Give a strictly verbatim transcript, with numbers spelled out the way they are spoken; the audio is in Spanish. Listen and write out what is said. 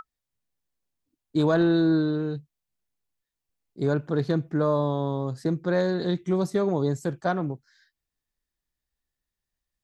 Igual, igual, por ejemplo, siempre el, el club ha sido como bien cercano, po.